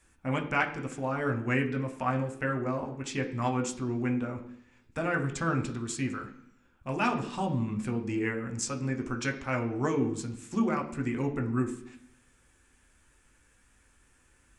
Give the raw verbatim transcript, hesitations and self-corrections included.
I went back to the flyer and waved him a final farewell, which he acknowledged through a window. Then I returned to the receiver. A loud hum filled the air, and suddenly the projectile rose and flew out through the open roof.